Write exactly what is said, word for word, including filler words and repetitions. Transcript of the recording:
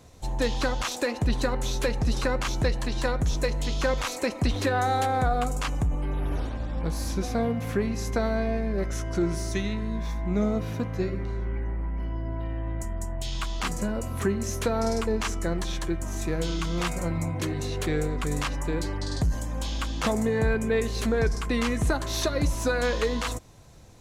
Stech ab, stech dich ab, stech dich ab, stech dich ab, stech dich ab, stech dich ab. Es ist ein Freestyle exklusiv nur für dich. Dieser Freestyle ist ganz speziell nur an dich gerichtet. Komm mir nicht mit dieser Scheiße, ich